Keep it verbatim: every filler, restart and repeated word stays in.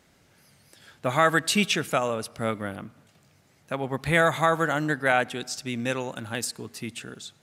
The Harvard Teacher Fellows Program that will prepare Harvard undergraduates to be middle and high school teachers.